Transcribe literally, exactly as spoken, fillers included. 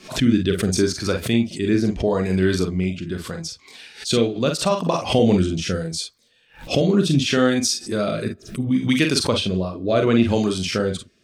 through the differences because I think it is important and there is a major difference. So let's talk about homeowners insurance. Homeowners insurance, uh, it, we, we get this question a lot. Why do I need homeowners insurance?